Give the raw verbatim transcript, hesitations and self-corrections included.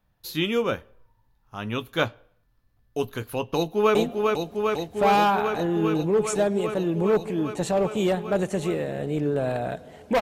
Синьо, бе. Анютка. От какво толкова, толкова, толкова, толкова, فالبنوك الإسلامية في البنوك التشاركية ماذا تجي يعني